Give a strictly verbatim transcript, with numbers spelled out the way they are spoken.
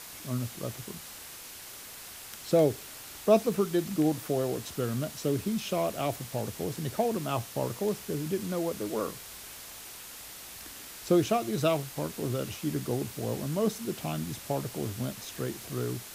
Ernest Rutherford. So Rutherford did the Gould foil experiment. So he shot alpha particles, and he called them alpha particles because he didn't know what they were. So he shot these alpha particles at a sheet of gold foil, and most of the time these particles went straight through